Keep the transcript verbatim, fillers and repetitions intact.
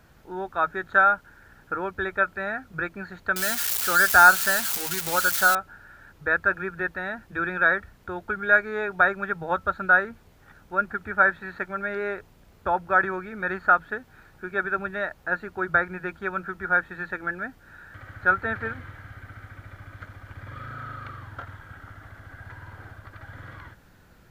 वो काफ़ी अच्छा रोल प्ले करते हैं ब्रेकिंग सिस्टम में। चौड़े टायर्स हैं वो भी बहुत अच्छा बेहतर ग्रिप देते हैं ड्यूरिंग राइड। तो कुल मिला के ये बाइक मुझे बहुत पसंद आई। One fifty five C C segment में ये टॉप गाड़ी होगी मेरे हिसाब से, क्योंकि अभी तक तो मुझे ऐसी कोई बाइक नहीं देखी है one fifty five C C segment में। चलते हैं फिर।